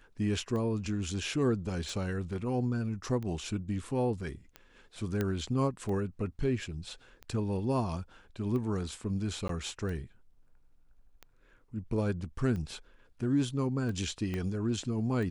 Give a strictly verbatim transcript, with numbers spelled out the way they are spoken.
The astrologers assured thy sire that all manner trouble should befall thee. So there is naught for it but patience, till Allah deliver us from this our strait. Replied the prince, There is no majesty and there is no might